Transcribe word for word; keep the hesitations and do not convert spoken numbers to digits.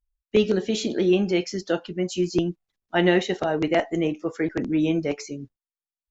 Beagle efficiently indexes documents using inotify without the need for frequent re-indexing.